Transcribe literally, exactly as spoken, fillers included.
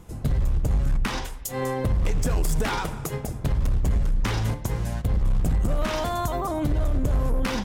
It don't stop.